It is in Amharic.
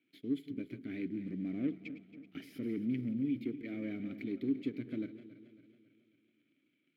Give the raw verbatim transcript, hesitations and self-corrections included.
ሶስት በተካሄዱ ምርመራዎች አስር የሚሆኑ ኢትዮጵያውያን አትሌቶች የተከለከሉ